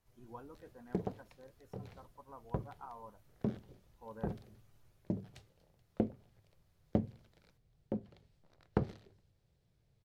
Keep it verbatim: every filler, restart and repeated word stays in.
Igual lo que tenemos que hacer es saltar por la borda ahora. Joder.